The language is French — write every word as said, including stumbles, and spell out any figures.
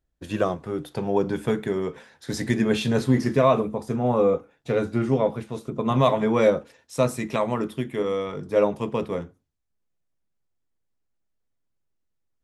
ville un peu totalement what the fuck, euh, parce que c'est que des machines à sous, et cetera. Donc forcément, euh, tu restes deux jours, après je pense que t'en as marre, mais ouais, ça c'est clairement le truc euh, d'y aller entre potes, ouais.